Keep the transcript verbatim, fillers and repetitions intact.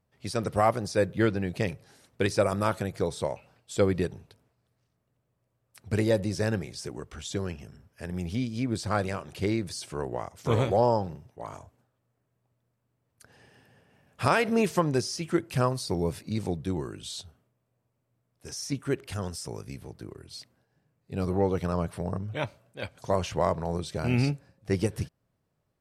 He sent the prophet and said, you're the new king. But he said, I'm not going to kill Saul. So he didn't. But he had these enemies that were pursuing him. And I mean, he he was hiding out in caves for a while, for uh-huh. a long while. Hide me from the secret counsel of evildoers. The secret counsel of evildoers. You know, the World Economic Forum? Yeah, yeah. Klaus Schwab and all those guys. Mm-hmm. They get the